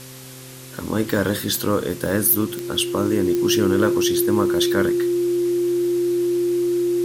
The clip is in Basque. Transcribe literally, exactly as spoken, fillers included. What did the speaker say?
Hamaika erregistro eta ez dut aspaldian ikusi honelako sistema kaxkarrik.